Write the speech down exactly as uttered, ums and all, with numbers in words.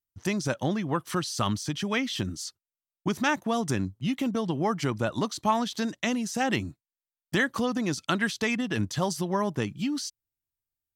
Things that only work for some situations. With Mack Weldon, you can build a wardrobe that looks polished in any setting. Their clothing is understated and tells the world that you